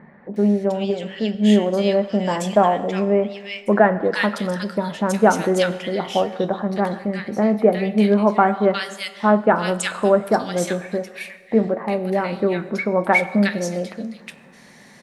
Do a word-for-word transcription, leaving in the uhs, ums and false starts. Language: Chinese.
就一种影视剧，我都觉得挺难找的，因为我感觉他可能是想想讲这件事，然后觉得很感兴趣，但是点进去之后发现他讲的和我想的就是并不太一样，就不是我感兴趣的那种。